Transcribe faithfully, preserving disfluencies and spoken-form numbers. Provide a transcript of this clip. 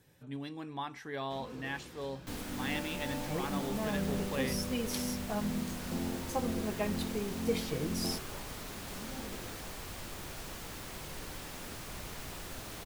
New England, Montreal, Nashville, Miami, and then Toronto will no, finish. Will play. These, um, some of them are going to be dishes.